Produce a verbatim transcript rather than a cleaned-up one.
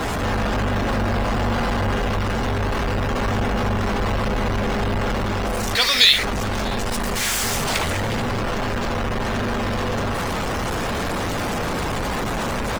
Cover me.